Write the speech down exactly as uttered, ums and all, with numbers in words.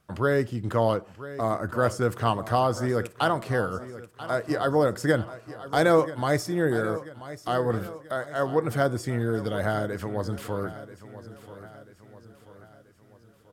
break. You can call it uh, aggressive kamikaze. Like, I don't care. I, yeah, I really don't. Because again, I know my senior year, I would have, I, I wouldn't have had the senior year that I had if it wasn't for